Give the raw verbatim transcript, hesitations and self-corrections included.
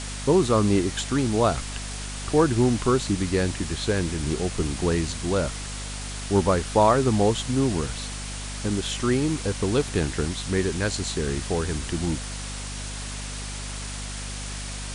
those on the extreme left, toward whom Percy began to descend in the open glazed lift, were by far the most numerous, and the stream at the lift entrance made it necessary for him to move